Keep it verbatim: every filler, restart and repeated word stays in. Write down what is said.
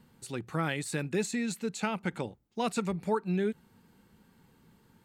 Leslie Price, and this is The Topical. Lots of important news.